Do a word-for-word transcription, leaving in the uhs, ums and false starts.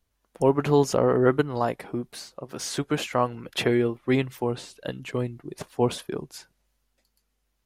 Orbitals are ribbon-like hoops of a super-strong material reinforced and joined with force fields.